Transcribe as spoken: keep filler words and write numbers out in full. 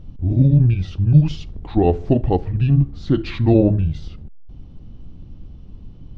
Rumis mus gra fopath lin set schnormis.